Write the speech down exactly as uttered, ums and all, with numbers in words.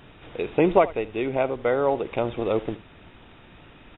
It seems like they do have a barrel that comes with open